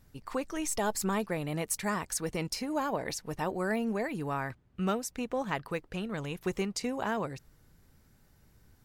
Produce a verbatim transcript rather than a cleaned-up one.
It quickly stops migraine in its tracks within two hours without worrying where you are. Most people had quick pain relief within two hours.